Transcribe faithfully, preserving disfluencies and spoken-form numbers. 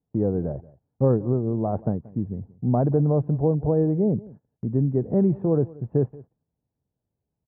the other day, or last night, excuse me. Might have been the most important play of the game. He didn't get any sort of statistics.